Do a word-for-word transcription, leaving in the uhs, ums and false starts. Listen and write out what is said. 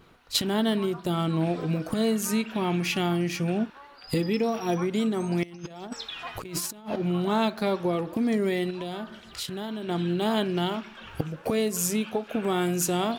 chinana n'itanu umukwezi kwa mushanju ebiro abiri na mwenda kwisa umwaka gwa rukumi rwenda chinana na munana umukwezi ko kubanza